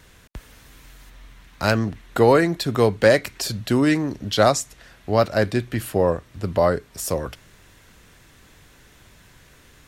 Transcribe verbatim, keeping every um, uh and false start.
I'm going to go back to doing just what I did before, the boy thought.